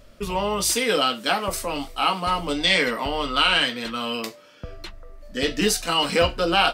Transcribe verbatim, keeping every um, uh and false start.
on sale. I got her from Ama Manera online, and uh, that discount helped a lot.